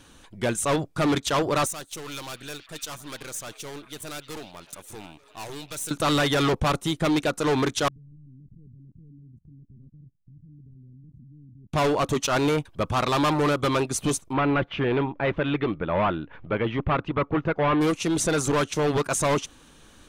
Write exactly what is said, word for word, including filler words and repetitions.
ገልጸው ከምርጫው ራሳቸውን ለማግለል ከጫፍ መድረሳቸውን የተናገሩም አልጠፉም። አሁን በስልጣን ላይ ያለው ፓርቲ ከሚቀጥለው ምርጫ ፓው አቶ ጫኔ በፓርላማም ሆነ በመንግስት ውስጥ ማናቸውንም አይፈልግም ብለዋል። በገዢው ፓርቲ በኩል ተቃዋሚዎች የሚሰነዝሯቸው ወቀሳዎች